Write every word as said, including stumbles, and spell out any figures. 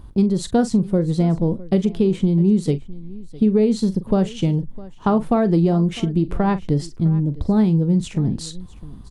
In discussing, for example, education in music, he raises the question how far the young should be practiced in the playing of instruments.